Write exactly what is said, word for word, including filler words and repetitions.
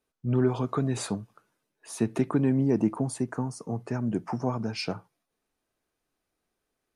Nous le reconnaissons, cette économie a des conséquences en termes de pouvoir d'achat.